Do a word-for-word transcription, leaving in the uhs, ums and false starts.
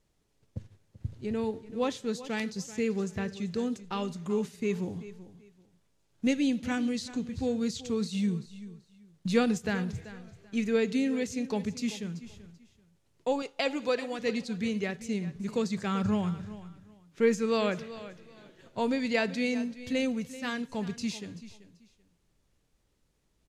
You know, what she was trying to say was that you don't outgrow favor. Maybe in primary school, people always chose you. Do you understand? If they were doing racing competition, always, everybody wanted you to be in their team because you can run. Praise the Lord. Or maybe they are doing playing with sand competition.